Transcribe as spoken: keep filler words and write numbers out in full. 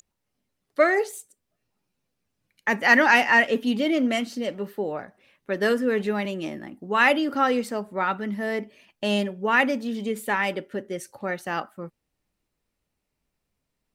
first, I, I don't. I, I if you didn't mention it before, for those who are joining in, like, why do you call yourself Robin Hood, and why did you decide to put this course out for?